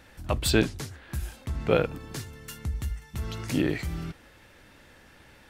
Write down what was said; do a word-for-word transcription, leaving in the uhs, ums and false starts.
upset, but yeah.